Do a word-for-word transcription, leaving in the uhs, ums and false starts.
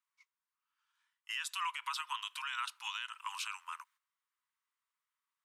Y esto es lo que pasa cuando tú le das poder a un ser humano.